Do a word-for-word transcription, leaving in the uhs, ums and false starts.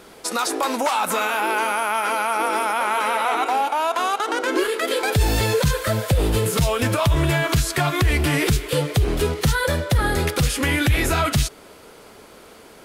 Znasz pan władzę. Dzwoni do mnie myszka Miki. Ktoś mi lizał dziś